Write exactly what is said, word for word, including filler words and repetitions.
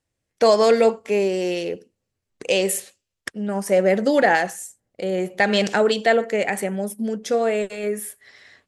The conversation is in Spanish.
todo lo que es, no sé, verduras. Eh, también ahorita lo que hacemos mucho es